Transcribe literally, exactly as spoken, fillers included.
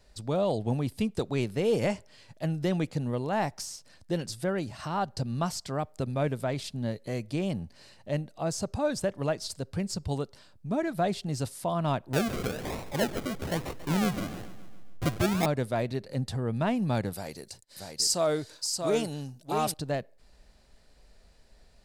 as well. When we think that we're there and then we can relax, then it's very hard to muster up the motivation a- again. And I suppose that relates to the principle that motivation is a finite resource, and it doesn't take energy to be motivated and to remain motivated. So, so when, when after that